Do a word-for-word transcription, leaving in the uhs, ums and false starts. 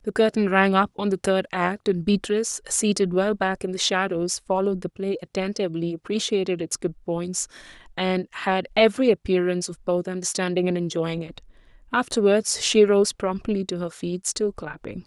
The curtain rang up on the third act, and Beatrice, seated well back in the shadows, followed the play attentively, appreciated its good points, and had every appearance of both understanding and enjoying it. Afterwards, she rose promptly to her feet, still clapping.